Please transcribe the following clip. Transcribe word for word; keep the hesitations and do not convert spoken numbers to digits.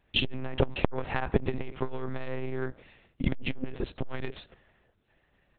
I don't care what happened in April or May or even June at this point. It's